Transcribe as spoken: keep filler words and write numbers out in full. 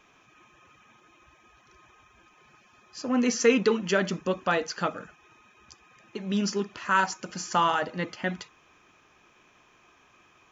So when they say don't judge a book by its cover, it means look past the facade and attempt